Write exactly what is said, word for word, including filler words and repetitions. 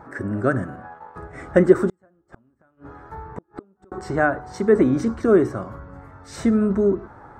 근거는 현재 후지산 정상 북동쪽 지하 십에서 이십 킬로미터에서 신부